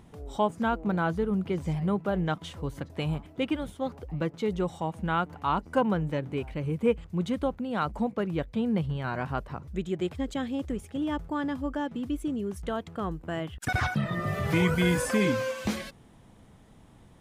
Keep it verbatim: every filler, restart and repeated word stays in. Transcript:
खौफनाक मनाजिर उनके जहनों पर नक्श हो सकते हैं, लेकिन उस वक्त बच्चे जो खौफनाक आग का मंजर देख रहे थे, मुझे तो अपनी आंखों पर यकीन नहीं आ रहा था। वीडियो देखना चाहें तो इसके लिए आपको आना होगा B B C news dot com पर। B B C